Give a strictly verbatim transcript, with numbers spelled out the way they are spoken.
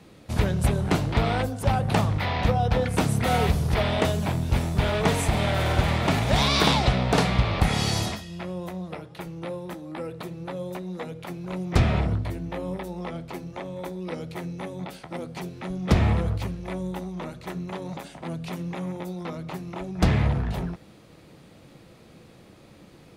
Friends in the run dot com, brothers is no fun. No, it's not. Hey! Rock and roll, rock and roll, rock and roll, rock and roll, rock and roll, rock and roll, rock and roll, rock and roll, rock and roll, rock and roll, rock and roll, rock and roll.